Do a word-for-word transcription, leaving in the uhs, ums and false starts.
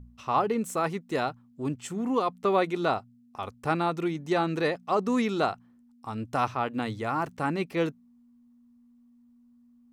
ಹಾಡಿನ್ ಸಾಹಿತ್ಯ ಒಂಚೂರೂ ಆಪ್ತವಾಗಿಲ್ಲ, ಅರ್ಥನಾದ್ರೂ ಇದ್ಯಾ ಅಂದ್ರೆ ಅದೂ ಇಲ್ಲ, ಅಂಥ ಹಾಡ್ನ ಯಾರ್ತಾನೇ ಕೇಳ್